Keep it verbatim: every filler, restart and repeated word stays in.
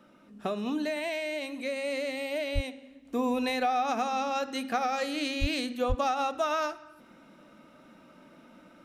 हम लेंगे तूने राह दिखाई जो बाबा,